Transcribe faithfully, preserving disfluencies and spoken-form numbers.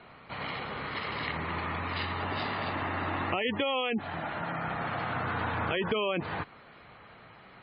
How you doing? How you doing?